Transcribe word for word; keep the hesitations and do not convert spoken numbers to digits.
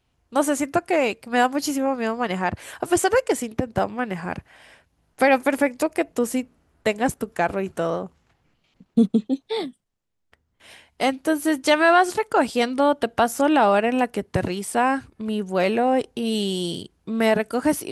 No sé, siento que, que me da muchísimo miedo manejar, a pesar de que sí he intentado manejar, pero perfecto que tú sí tengas tu carro y todo. Entonces ya me vas recogiendo, te paso la hora en la que aterriza mi vuelo y me recoges.